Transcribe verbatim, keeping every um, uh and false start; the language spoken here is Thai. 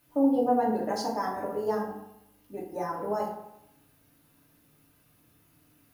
พรุ่งนี้เป็นวันหยุดราชการรู้หรือยังหยุดยาวด้วย